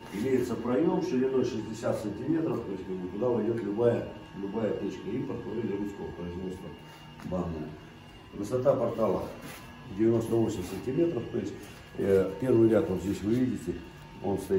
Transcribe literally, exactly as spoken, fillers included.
Имеется проем шириной шестьдесят сантиметров, то есть куда войдет любая, любая печка, импортного или русского производства банная. Высота портала девяносто восемь сантиметров, то есть э, первый ряд вот здесь вы видите, он стоит.